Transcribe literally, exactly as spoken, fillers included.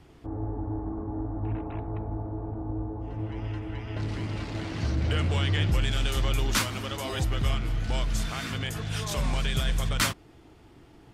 Them boy get bullied in the revolution, but I've always begun. Box, hand with me. Somebody life I got